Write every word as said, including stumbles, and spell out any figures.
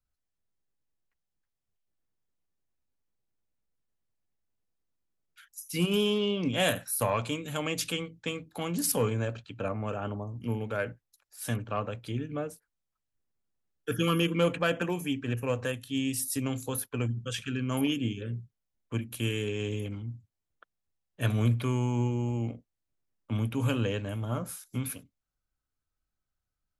Sim, é, só quem realmente quem tem condições, né? Porque para morar numa, num lugar central daquele, mas eu tenho um amigo meu que vai pelo V I P. Ele falou até que se não fosse pelo V I P, acho que ele não iria, porque é muito muito relé, né? Mas, enfim.